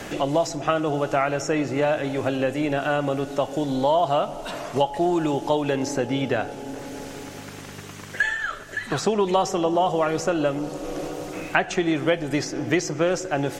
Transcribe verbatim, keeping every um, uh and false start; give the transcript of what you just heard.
Allah subhanahu wa ta'ala says, Ya ayyuhalladhina amanu attaqullaha wa qulu qawlan sadida. Rasulullah sallallahu alayhi wa sallam actually read this, this verse and a